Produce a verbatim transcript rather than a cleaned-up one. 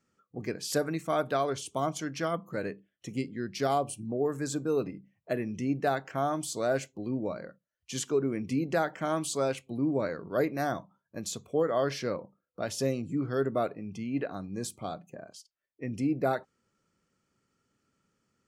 will get a seventy-five dollars sponsored job credit to get your jobs more visibility at Indeed.com slash Blue Wire. Just go to Indeed.com slash Blue Wire right now and support our show by saying you heard about Indeed on this podcast. Indeed.